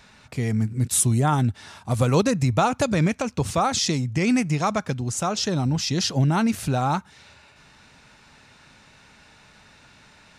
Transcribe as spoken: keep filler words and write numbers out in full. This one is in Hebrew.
כמצוין, אבל עוד דיברת באמת על תופעה שהיא די נדירה בכדורסל שלנו, שיש עונה נפלאה,